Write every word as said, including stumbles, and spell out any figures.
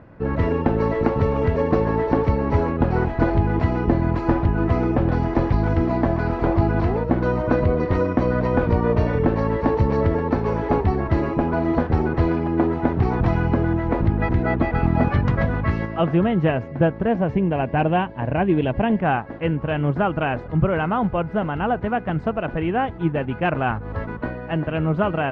Els diumenges, de tres a cinc de la tarda, a Ràdio Vilafranca, Entre Nosaltres, un programa on pots demanar la teva cançó preferida i dedicar-la. Entre Nosaltres.